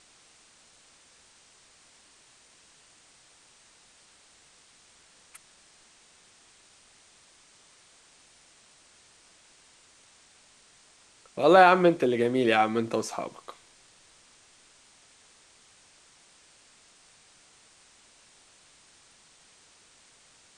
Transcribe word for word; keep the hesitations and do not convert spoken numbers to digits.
والله يا عم انت اللي جميل يا عم، انت واصحابك.